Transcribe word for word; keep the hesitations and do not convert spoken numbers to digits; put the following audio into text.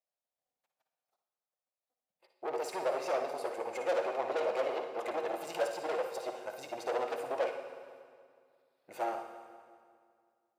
Ouais, mais est-ce qu'il va réussir à mettre au sol? Quand tu regardes à quel point le Bella il a galéré, alors que l'autre, la physique élastique, il a sorti la physique de Mister Olympique Football. Enfin.